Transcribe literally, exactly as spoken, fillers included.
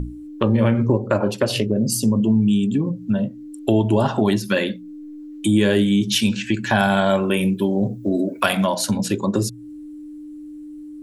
Então minha mãe me colocava de castigando em cima do milho, né? Ou do arroz, velho. E aí tinha que ficar lendo o Pai Nosso não sei quantas